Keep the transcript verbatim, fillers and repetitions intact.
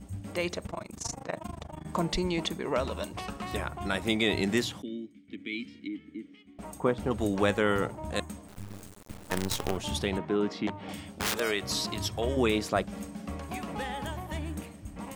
data points that continue to be relevant. Yeah, and I think in, in this whole debate, it, it's questionable whether uh, or sustainability, whether it's it's always like